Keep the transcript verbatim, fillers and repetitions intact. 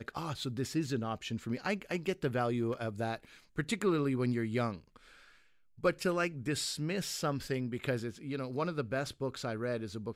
like, oh, so this is an option for me. I, I get the value of that, particularly when you're young. But to like dismiss something because it's, you know, one of the best books I read is a book